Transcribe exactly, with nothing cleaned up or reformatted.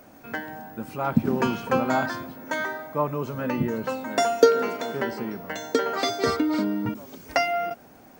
The flag shows for the last, God knows how many years. Good to see you, man.